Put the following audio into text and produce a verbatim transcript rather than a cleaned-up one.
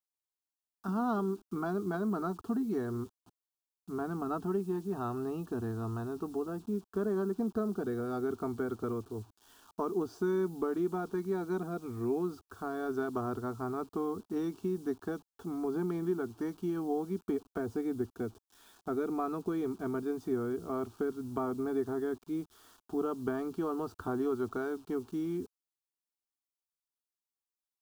हाँ, मैंने मैंने मना थोड़ी किया है। मैंने मना थोड़ी किया कि हाँ, नहीं करेगा। मैंने तो बोला कि करेगा लेकिन कम करेगा अगर कंपेयर करो तो। और उससे बड़ी बात है कि अगर हर रोज़ खाया जाए बाहर का खाना तो एक ही दिक्कत मुझे मेनली लगती है कि ये वो होगी पे पैसे की दिक्कत। अगर मानो कोई इम इमरजेंसी हो और फिर बाद में देखा गया कि पूरा बैंक ही ऑलमोस्ट खाली हो चुका है क्योंकि